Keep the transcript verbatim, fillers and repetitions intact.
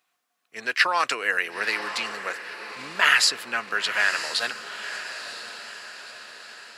in the Toronto area where they were dealing with massive numbers of animals. And